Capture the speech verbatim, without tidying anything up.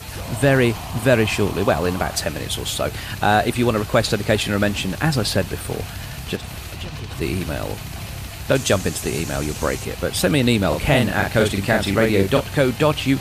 very, very shortly, well, in about ten minutes or so. Uh, if you want to request dedication or a mention, as I said before, just jump into the email. Don't jump into the email, you'll break it, but send me an email, ken at coasting county radio dot co dot uk.